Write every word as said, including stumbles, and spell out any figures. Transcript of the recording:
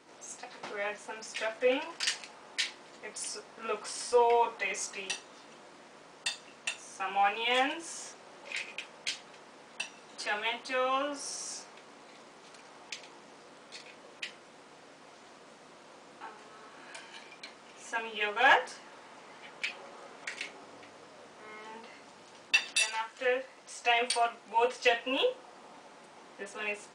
It's time to add some stuffing. It looks so tasty. Some onions, tomatoes, uh, some yogurt, and then after it's time for both chutney. This one is